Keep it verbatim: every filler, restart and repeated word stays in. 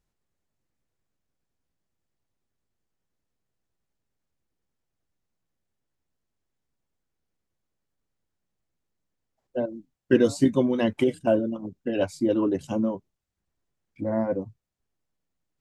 Pero sí como una queja de una mujer, así algo lejano, claro.